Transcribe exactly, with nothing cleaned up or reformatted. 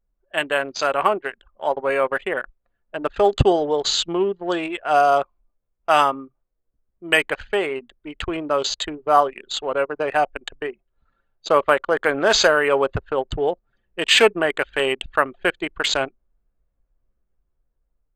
and then set one hundred all the way over here. And the fill tool will smoothly uh, um, make a fade between those two values, whatever they happen to be. So if I click in this area with the fill tool, it should make a fade from fifty percent